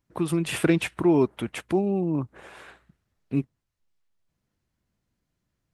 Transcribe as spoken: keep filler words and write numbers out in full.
um de frente pro outro. Tipo um, um